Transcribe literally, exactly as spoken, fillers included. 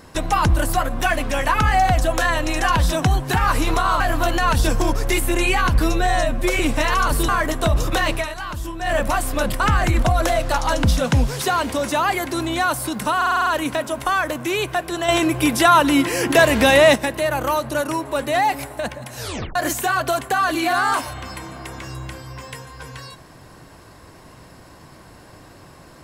पात्र स्वर्ग गड़गड़ाए जो मैं निराश हूँ, त्राहिमाम विनाश हूँ, तीसरी आँख में भी है आंसू, तो मैं कैलाश हूँ, मेरे भस्मधारी भोले का अंश हूँ। शांत हो जा ये दुनिया सुधारी है जो फाड़ दी है तूने इनकी जाली, डर गए है तेरा रौद्र रूप देख, बरसा दो तालियां।